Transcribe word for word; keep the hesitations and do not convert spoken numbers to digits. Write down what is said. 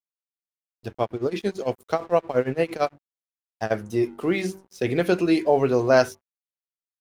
The populations of Capra pyrenaica have decreased significantly over the last